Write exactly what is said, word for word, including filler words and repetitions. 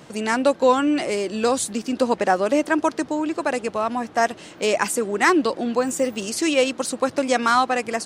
Coordinando con eh, los distintos operadores de transporte público para que podamos estar eh, asegurando un buen servicio y ahí por supuesto el llamado para que la